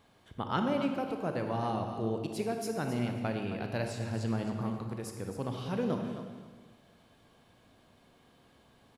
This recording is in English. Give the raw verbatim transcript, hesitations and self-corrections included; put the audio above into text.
まあ、アメリカとかではこういちがつがねやっぱり新しい始まりの感覚ですけど、この春の